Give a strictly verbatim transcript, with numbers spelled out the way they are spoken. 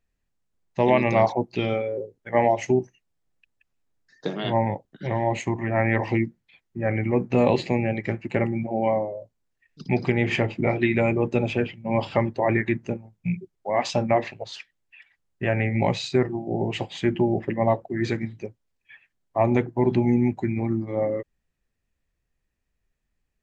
طبعا اللي انت انا عايزه. هحط آه، امام عاشور. تمام. امام إمام عاشور يعني رهيب. يعني الواد ده اصلا يعني كان في كلام ان هو ممكن يفشل في الاهلي. لا، الواد ده انا شايف ان هو خامته عاليه جدا، واحسن لاعب في مصر. يعني مؤثر، وشخصيته في الملعب كويسه جدا. عندك برضو مين ممكن نقول؟